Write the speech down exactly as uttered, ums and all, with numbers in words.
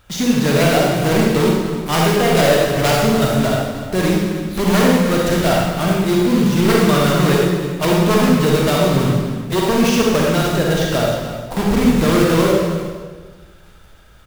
जगाला जरी तो आजतागायत ग्रासून असला तरी सुधारित स्वच्छता आणि एकूण जीवनमानामुळे औद्योगिक जगतामधून एकोणीसशे पन्नासच्या दशकात खुपरी जवळजवळ